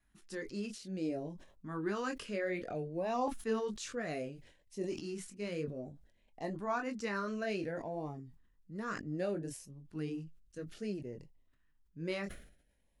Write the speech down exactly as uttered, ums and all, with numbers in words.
After each meal, Marilla carried a well-filled tray to the east gable and brought it down later on, not noticeably depleted. Matthew